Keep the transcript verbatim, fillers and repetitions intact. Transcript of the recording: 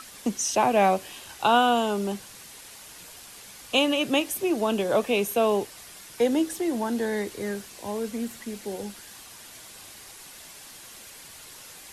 Shout out. Um, and it makes me wonder, okay, so it makes me wonder if all of these people